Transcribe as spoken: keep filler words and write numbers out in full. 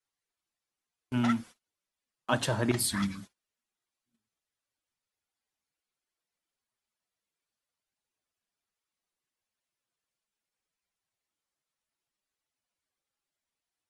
हम्म। अच्छा, हरी सिंह।